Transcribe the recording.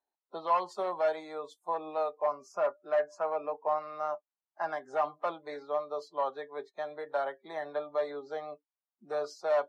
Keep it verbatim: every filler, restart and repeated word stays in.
It is also a very useful uh, concept. Let's have a look on uh, an example based on this logic, which can be directly handled by using this uh,